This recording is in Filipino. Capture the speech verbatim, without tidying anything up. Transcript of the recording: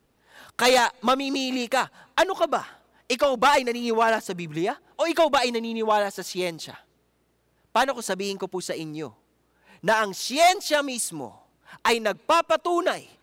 Kaya mamimili ka. Ano ka ba? Ikaw ba ay naniniwala sa Biblia? O ikaw ba ay naniniwala sa siyensya? Paano ko sabihin ko po sa inyo na ang siyensya mismo ay nagpapatunay